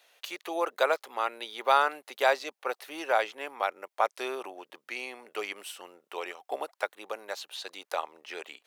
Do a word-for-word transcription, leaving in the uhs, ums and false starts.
کی طور غلط ماننہٕ یِوان تِکیازِ پرتھوی راجنہِ مرنہٕ پتہٕ روٗد بھیم دویم سُنٛد دورِ حکوٗمت تقریباً نصف صٔدی تام جٲری۔